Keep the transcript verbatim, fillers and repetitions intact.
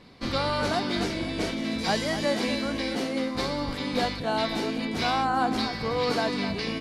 על ידי ניגונים ומחיית כף ונקרא כל המילים